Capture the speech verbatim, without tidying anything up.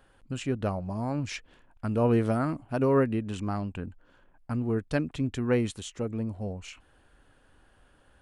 Monsieur d'Armange and Olivain had already dismounted, and were attempting to raise the struggling horse.